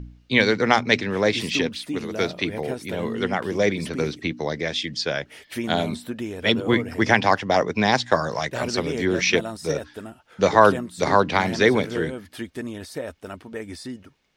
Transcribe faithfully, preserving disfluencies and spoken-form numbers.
you know, they're, they're not making relationships with, with those people. You know, they're not relating to those people, I guess you'd say. Um, maybe we, we kind of talked about it with NASCAR, like on some of the viewership, the, the hard the hard times they went through.